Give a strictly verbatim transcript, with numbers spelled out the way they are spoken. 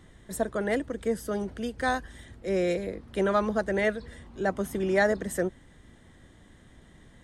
conversar con él porque eso implica eh, que no vamos a tener la posibilidad de presentar